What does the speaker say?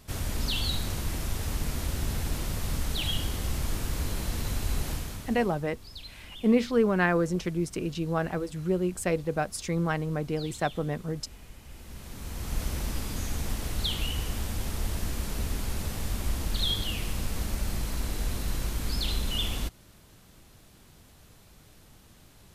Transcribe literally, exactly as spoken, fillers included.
And I love it. Initially, when I was introduced to A G one, I was really excited about streamlining my daily supplement routine.